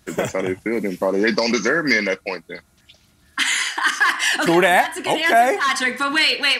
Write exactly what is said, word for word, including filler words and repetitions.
If that's how they feel, then probably they don't deserve me in that point then. okay, True that. That's a good okay. answer, Patrick. But wait, wait,